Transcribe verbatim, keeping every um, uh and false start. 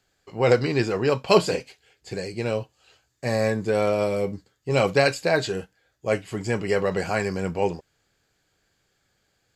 what I mean is a real posek today, you know, and, um, you know, of that stature, like, for example, you have Rabbi Heinemann in Baltimore.